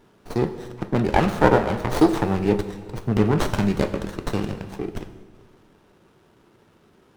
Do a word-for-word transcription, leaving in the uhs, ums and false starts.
So hat man die Anforderungen einfach so formuliert, dass nur der Wunschkandidat die Kriterien erfüllt.